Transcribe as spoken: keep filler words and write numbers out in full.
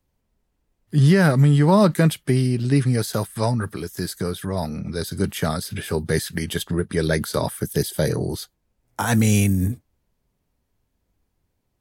Yeah, I mean, you are going to be leaving yourself vulnerable if this goes wrong. There's a good chance that it'll basically just rip your legs off if this fails. I mean,